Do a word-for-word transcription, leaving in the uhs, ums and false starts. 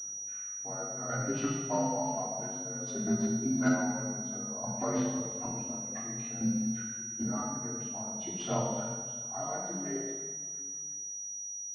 But uh, it's just part of my business, and it's an email, and it's a, a place of post notification. You know, I can get response yourself. I like to make